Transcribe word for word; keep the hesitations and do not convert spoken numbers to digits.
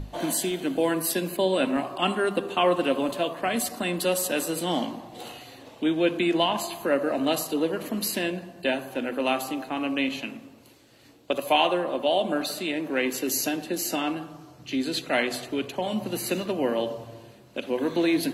Conceived and born sinful and are under the power of the devil until Christ claims us as his own. We would be lost forever unless delivered from sin, death, and everlasting condemnation. But the Father of all mercy and grace has sent his Son, Jesus Christ, who atoned for the sin of the world, that whoever believes in